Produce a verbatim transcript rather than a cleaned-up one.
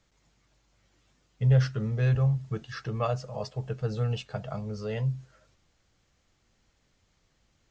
In der Stimmbildung wird die Stimme als Ausdruck der Persönlichkeit angesehen.